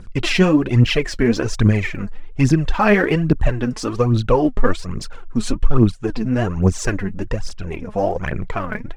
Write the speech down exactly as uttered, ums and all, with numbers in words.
It showed, in Shakespeare's estimation, his entire independence of those dull persons who supposed that in them was centered the destiny of all mankind.